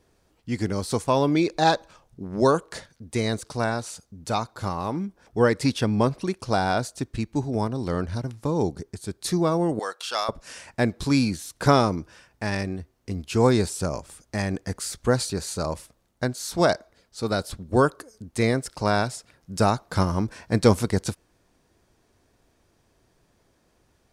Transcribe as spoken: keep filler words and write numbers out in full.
You can also follow me at work dance class dot com, where I teach a monthly class to people who want to learn how to Vogue. It's a two-hour workshop, and please come and enjoy yourself and express yourself and sweat. So that's work dance class dot com, and don't forget to